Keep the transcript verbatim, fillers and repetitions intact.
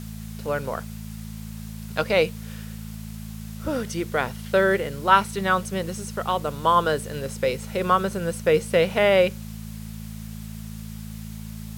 to learn more. Okay. Whew, deep breath. Third and last announcement. This is for all the mamas in this space. Hey, mamas in this space, say hey.